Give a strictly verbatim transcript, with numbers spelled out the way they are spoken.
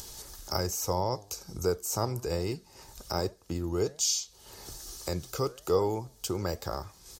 I thought that someday I'd be rich and could go to Mecca.